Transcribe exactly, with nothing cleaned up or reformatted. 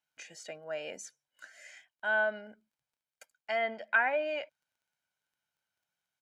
interesting ways. Um, and I